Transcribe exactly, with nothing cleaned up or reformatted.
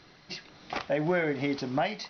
They were in here to mate.